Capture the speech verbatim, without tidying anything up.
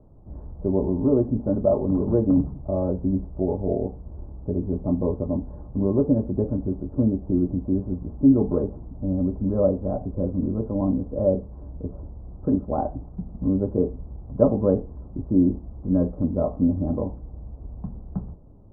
So what we're really concerned about when we're rigging are these four holes that exist on both of them. When we're looking at the differences between the two, we can see this is the single break, and we can realize that because when we look along this edge, it's pretty flat. When we look at double break, we see the nudge comes out from the handle.